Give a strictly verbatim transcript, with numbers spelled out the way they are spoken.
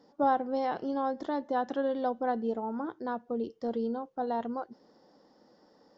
Apparve inoltre al Teatro dell'Opera di Roma, Napoli, Torino, Palermo.